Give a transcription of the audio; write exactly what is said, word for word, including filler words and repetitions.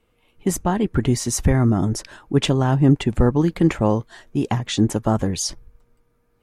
His body produces pheromones which allow him to verbally control the actions of others.